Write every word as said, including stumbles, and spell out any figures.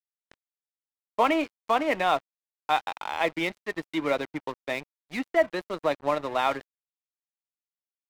Funny, funny enough, I, I'd be interested to see what other people think. You said this was like one of the loudest